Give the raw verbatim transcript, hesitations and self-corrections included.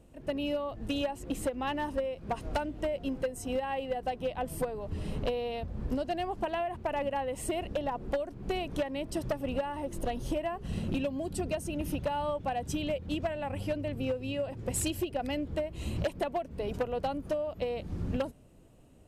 He tenido días y semanas de bastante intensidad y de ataque al fuego. Eh, no tenemos palabras para agradecer el aporte que han hecho estas brigadas extranjeras y lo mucho que ha significado para Chile y para la región del Biobío específicamente este aporte, y por lo tanto eh, los